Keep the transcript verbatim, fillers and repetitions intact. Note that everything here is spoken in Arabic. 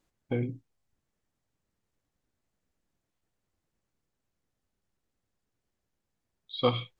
حلو. صح.